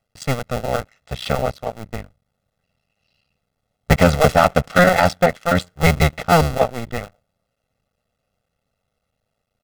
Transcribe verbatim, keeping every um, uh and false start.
see with the Lord to show us what we do. Because without the prayer aspect first, we become what we do.